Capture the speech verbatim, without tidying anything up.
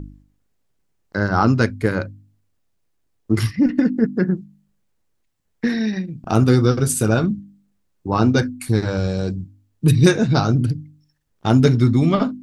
آه عندك آه، عندك دار السلام، وعندك آه، عندك عندك دودومة،